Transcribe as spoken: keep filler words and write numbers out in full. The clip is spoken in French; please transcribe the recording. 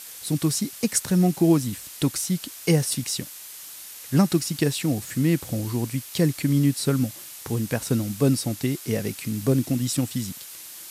sont aussi extrêmement corrosifs, toxiques et asphyxiants. L'intoxication aux fumées prend aujourd'hui quelques minutes seulement pour une personne en bonne santé et avec une bonne condition physique.